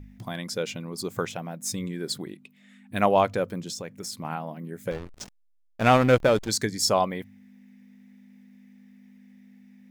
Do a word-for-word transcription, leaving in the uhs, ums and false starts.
planning session was the first time I'd seen you this week. And I walked up and just like the smile on your face. And I don't know if that was just because you saw me